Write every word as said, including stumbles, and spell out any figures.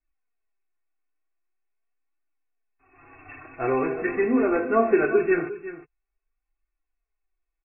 Alors expliquez-nous là maintenant, c'est la deuxième.